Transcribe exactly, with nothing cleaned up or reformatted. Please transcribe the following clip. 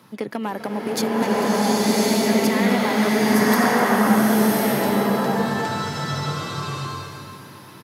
இருக்க மறக்காம போய் செக் பண்ணுங்க. என்னோட சேனலை மறக்காம சப்ஸ்கிரைப் பண்ணுங்க.